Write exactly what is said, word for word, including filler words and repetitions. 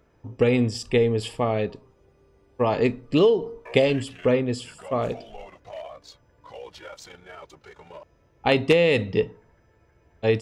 Brain's game is fried. Right, little game's brain is fried. I did. I